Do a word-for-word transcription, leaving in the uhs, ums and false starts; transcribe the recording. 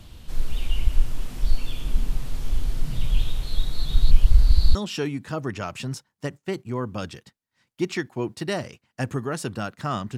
They'll show you coverage options that fit your budget. Get your quote today at Progressive dot com to